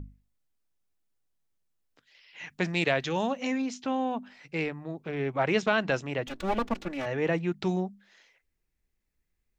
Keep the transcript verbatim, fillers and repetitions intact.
Pues mira, yo he visto eh, mu- eh, varias bandas. Mira, yo tuve la oportunidad de ver a YouTube